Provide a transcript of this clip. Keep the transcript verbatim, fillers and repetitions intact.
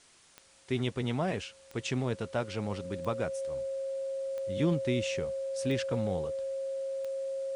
Ты не понимаешь, почему это также может быть богатством? Юн, ты еще слишком молод.